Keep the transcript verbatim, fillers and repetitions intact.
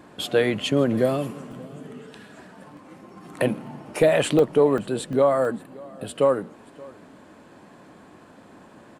Stage chewing gum. And Cash looked over at this guard and started